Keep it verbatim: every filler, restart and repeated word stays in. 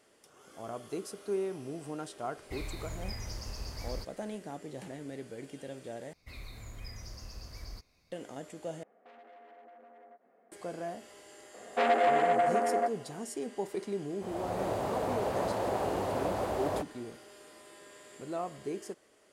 और आप देख सकते हो ये मूव होना स्टार्ट हो चुका है और पता नहीं कहाँ पे जा रहा है, मेरे बेड की तरफ जा रहा है। आ चुका है, कर रहा है, देख सकते हो जहाँ से परफेक्टली मूव हुआ है वहाँ पे हो चुकी है। मतलब आप देख सकते